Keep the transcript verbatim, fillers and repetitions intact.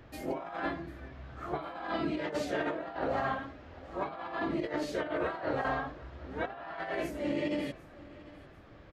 One, Kwame Sharala, Kwame Sharala, rise.